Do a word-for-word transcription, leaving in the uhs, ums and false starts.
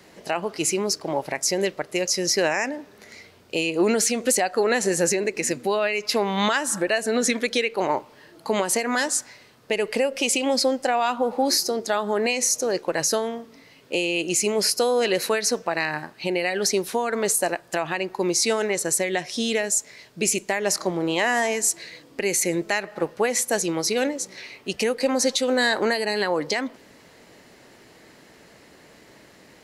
El trabajo que hicimos como fracción del Partido Acción Ciudadana, eh, uno siempre se va con una sensación de que se pudo haber hecho más, ¿verdad? Uno siempre quiere como, como hacer más, pero creo que hicimos un trabajo justo, un trabajo honesto, de corazón. Eh, hicimos todo el esfuerzo para generar los informes, tra trabajar en comisiones, hacer las giras, visitar las comunidades, presentar propuestas y mociones, y creo que hemos hecho una, una gran labor. Ya